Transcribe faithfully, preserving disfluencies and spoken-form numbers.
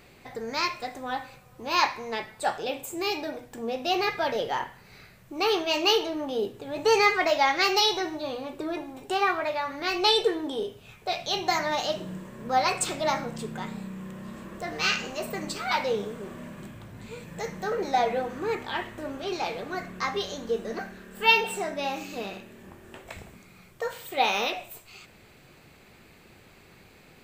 तो मैं तो तुम्हारा मैं अपना चॉकलेट्स नहीं दूंगी, तुम्हें देना पड़ेगा। नहीं मैं नहीं दूंगी, तुम्हें देना पड़ेगा। मैं नहीं दूंगी, तुम्हें देना पड़ेगा। मैं नहीं दूंगी। तो इन दोनों में एक बड़ा झगड़ा हो चुका है। तो मैं इन्हें समझा रही हूँ, तो तुम लड़ो मत और तुम भी लड़ो मत। अभी ये दोनों फ्रेंड्स हो गए हैं। तो फ्रेंड्स